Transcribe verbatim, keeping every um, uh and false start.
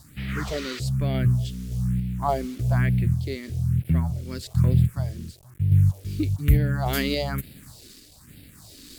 Return of the Sponge. I'm back again from my West Coast friends. Here I am.